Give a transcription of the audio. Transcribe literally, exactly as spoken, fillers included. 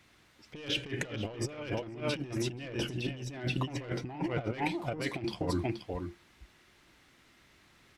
P H P Code Browser est un outil destiné à être utilisé conjointement avec Cruise Control.